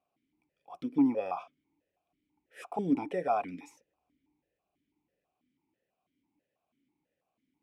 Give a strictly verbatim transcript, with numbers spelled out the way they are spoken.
男には不幸だけがあるんです。